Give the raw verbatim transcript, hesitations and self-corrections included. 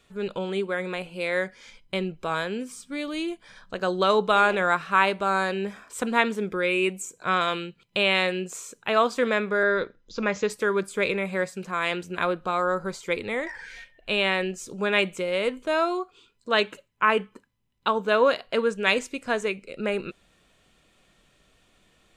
I've been only wearing my hair in buns, really, like a low bun or a high bun, sometimes in braids. Um, and I also remember, so my sister would straighten her hair sometimes, and I would borrow her straightener. And when I did, though, like I, although it was nice because it made